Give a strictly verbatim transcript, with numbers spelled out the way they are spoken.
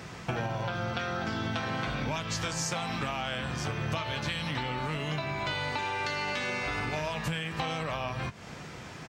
Watch the sunrise above it in your room. Wallpaper on